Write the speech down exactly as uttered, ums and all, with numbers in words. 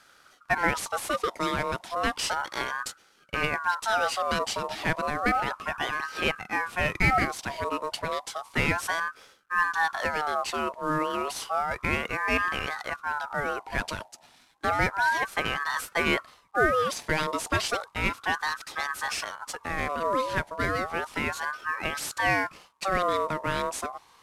and more specifically on the Connection Act. Uh, Rita, as you mentioned, had an Olympic hit over almost one hundred twenty-two thousand wounded and injured warriors who are remaining around the world project. And what we have found is that warriors found, especially after they've transitioned, um, and we have well over a thousand who are still joining the ranks of